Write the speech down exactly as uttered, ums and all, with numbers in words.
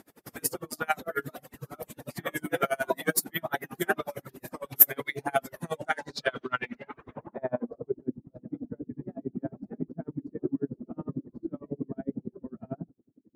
systems that are to uh, U S B I can do that we have a Chrome package app running. And